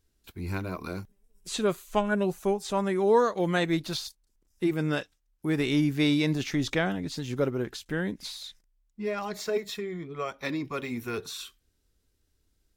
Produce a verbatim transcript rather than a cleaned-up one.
to be had out there. Sort of final thoughts on the Aura, or maybe just even that where the E V industry is going, I guess, since you've got a bit of experience? Yeah, I'd say to like anybody that's